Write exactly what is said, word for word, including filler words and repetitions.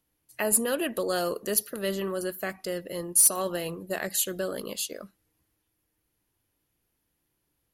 As noted below, this provision was effective in "solving" the extra billing issue.